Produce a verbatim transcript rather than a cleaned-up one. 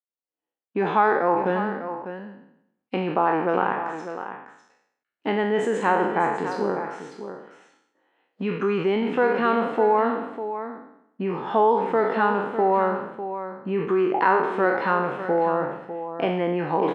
your heart open, and your body relaxed. And then this is how the practice works. You breathe in for a count of four, you hold for a count of four, you breathe out for a count of four, and then you hold